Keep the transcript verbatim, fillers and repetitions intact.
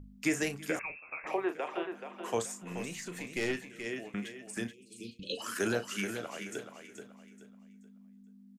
gesenkt werden. Tolle Sache, kosten nicht so viel Geld und sind auch relativ leise.